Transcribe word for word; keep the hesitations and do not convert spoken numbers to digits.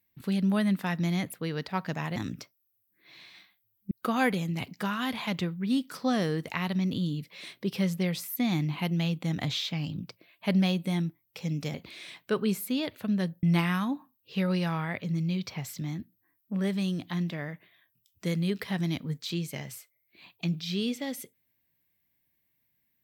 If we had more than five minutes, we would talk about it. Garden that God had to reclothe Adam and Eve because their sin had made them ashamed, had made them condemned. But we see it from the now, here we are in the New Testament, living under the new covenant with Jesus. And Jesus